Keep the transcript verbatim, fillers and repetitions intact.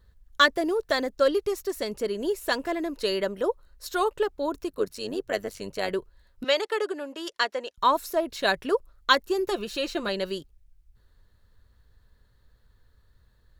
అతను తన తొలి టెస్ట్ సెంచరీని సంకలనం చేయడంలో స్ట్రోక్ల పూర్తి కూర్చిని ప్రదర్శించాడు, వెనుకడుగు నుండి అతని ఆఫ్ సైడ్ షాట్లు అత్యంత విశేషమైనవి.